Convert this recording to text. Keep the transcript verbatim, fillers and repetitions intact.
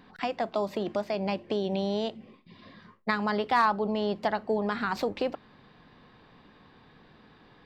ให้เติบโต สี่เปอร์เซ็นต์ ในปีนี้นางมาริกาบุญมีตระกูลมหาสุขที่